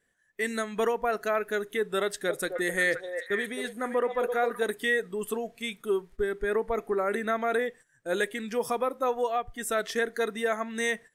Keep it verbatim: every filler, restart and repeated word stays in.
इन नंबरों पर कॉल करके दर्ज कर सकते हैं। कभी भी इस नंबरों पर कॉल करके दूसरों की पैरों पर कुल्हाड़ी ना मारे, लेकिन जो खबर था वो आपके साथ शेयर कर दिया हमने।